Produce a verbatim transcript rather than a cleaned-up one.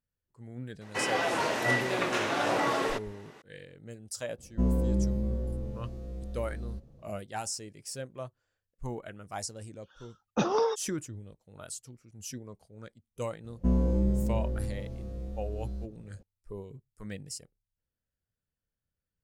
kommunen i den her sag på øh, mellem treogtyve og fireogtyve kroner i døgnet, og jeg har set eksempler på, at man faktisk har været helt op på syvogtyve hundrede kroner, altså to tusind syv hundrede kroner i døgnet, for at have en borger boende på, på Mændenes Hjem.